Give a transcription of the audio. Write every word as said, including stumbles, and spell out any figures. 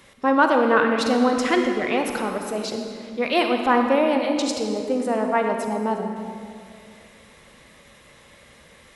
My mother would not understand one-tenth of your aunt's conversation. Your aunt would find very uninteresting the things that are vital to my mother.